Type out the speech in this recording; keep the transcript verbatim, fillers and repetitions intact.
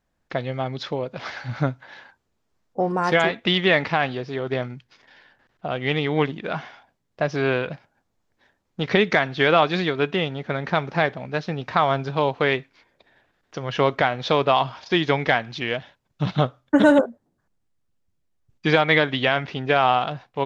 感觉蛮不错的。我妈煮。虽然第一遍看也是有点呃云里雾里的，但是你可以感觉到，就是有的电影你可能看不太懂，但是你看完之后会怎么说，感受到是一种感觉。就像那个李安评价